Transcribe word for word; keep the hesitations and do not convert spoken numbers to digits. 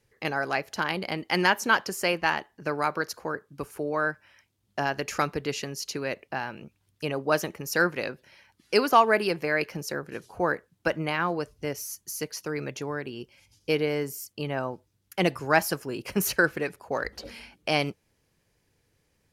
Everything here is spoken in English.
in our lifetime. And and that's not to say that the Roberts Court before uh, the Trump additions to it, um, you know, wasn't conservative. It was already a very conservative court. But now with this six three majority, it is, you know, an aggressively conservative court. And